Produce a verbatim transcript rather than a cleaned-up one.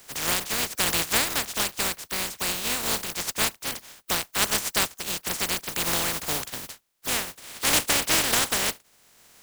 The directory is going to be very much like your experience where you will be distracted by other stuff that you consider to be more important. Yeah, and if they do love it,